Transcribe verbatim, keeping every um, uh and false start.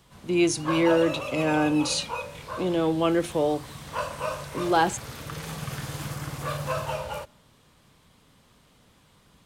these weird and, you know, wonderful lessons.